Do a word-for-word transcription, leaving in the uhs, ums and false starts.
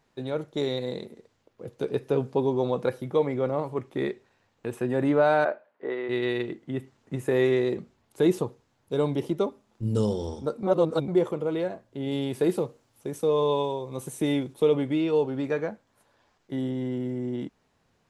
señor que esto, esto es un poco como tragicómico, ¿no? Porque el señor iba eh, y, y se, se hizo. Era un viejito, No. no, no no, un viejo en realidad, y se hizo. Se hizo, no sé si solo pipí o pipí caca. Y,